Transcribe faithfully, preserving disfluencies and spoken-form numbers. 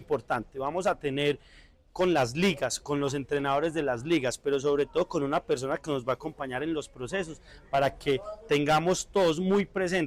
importante. Vamos a tener con las ligas, con los entrenadores de las ligas, pero sobre todo con una persona que nos va a acompañar en los procesos para que tengamos todos muy presentes